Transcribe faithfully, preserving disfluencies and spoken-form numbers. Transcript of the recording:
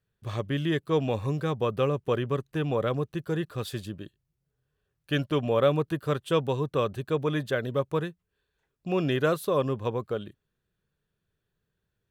ଭାବିଲି ଏକ ମହଙ୍ଗା ବଦଳ ପରିବର୍ତ୍ତେ ମରାମତି କରି ଖସିଯିବି, କିନ୍ତୁ ମରାମତି ଖର୍ଚ୍ଚ ବହୁତ ଅଧିକ ବୋଲି ଜାଣିବା ପରେ ମୁଁ ନିରାଶ ଅନୁଭବ କଲି।